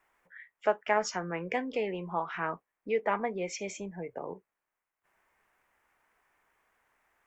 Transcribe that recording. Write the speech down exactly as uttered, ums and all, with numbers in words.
佛教陳榮根紀念學校要搭乜嘢車先去到